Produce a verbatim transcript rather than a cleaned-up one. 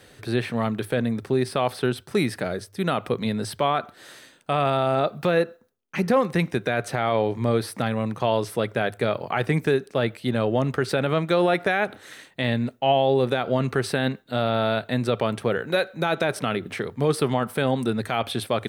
position where I'm defending the police officers. Please, guys, do not put me in this spot. Uh, but I don't think that that's how most nine one one calls like that go. I think that, like, you know, one percent of them go like that, and all of that one percent uh, ends up on Twitter. That, that That's not even true. Most of them aren't filmed, and the cops just fucking